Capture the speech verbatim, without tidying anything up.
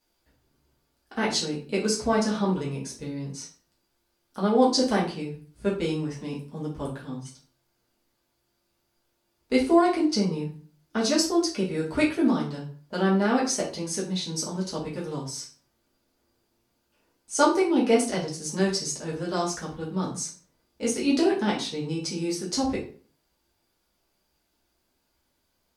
Actually, it was quite a humbling experience, and I want to thank you for being with me on the podcast. Before I continue, I just want to give you a quick reminder that I'm now accepting submissions on the topic of loss. Something my guest editors noticed over the last couple of months is that you don't actually need to use the topic